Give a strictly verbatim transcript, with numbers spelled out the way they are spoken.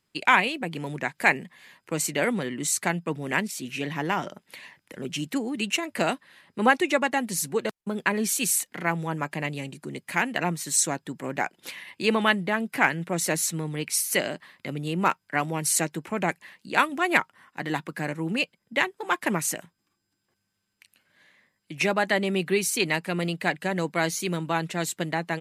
A I bagi memudahkan prosedur meluluskan permohonan sijil halal. Teknologi itu dijangka membantu jabatan tersebut menganalisis ramuan makanan yang digunakan dalam sesuatu produk. Ia memandangkan proses memeriksa dan menyemak ramuan satu produk yang banyak adalah perkara rumit dan memakan masa. Jabatan Imigresen akan meningkatkan operasi membantras pendatang